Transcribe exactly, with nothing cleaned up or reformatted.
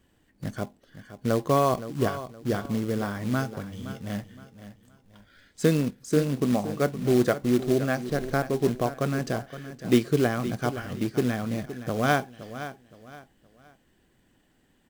นะครับแล้วก็อยากอยากมีเวลามากกว่านี้นะซึ่งซึ่งคุณหมอก็ดูจาก YouTube นะคาดว่าคุณป๊อกก็น่าจะดีขึ้นแล้วนะครับหายดีขึ้นแล้วเนี่ยแต่ว่า